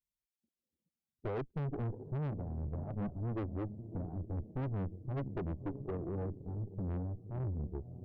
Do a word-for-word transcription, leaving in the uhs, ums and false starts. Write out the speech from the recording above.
Deutschland und Kanada werden angesichts der aggressiven Zeitpolitik der U S A zu mehr Freihandel.